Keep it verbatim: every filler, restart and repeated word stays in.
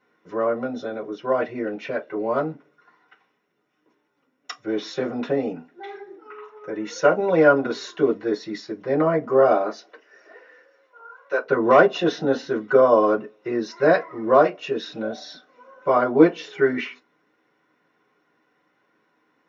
of Romans, and it was right here in chapter one, verse seventeen, that he suddenly understood this. He said, "Then I grasped that the righteousness of God is that righteousness by which through